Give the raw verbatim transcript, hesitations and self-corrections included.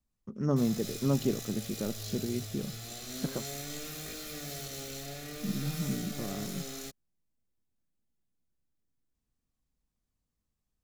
No me interesa, no quiero calificar tu servicio. Déjame. Déjame en paz.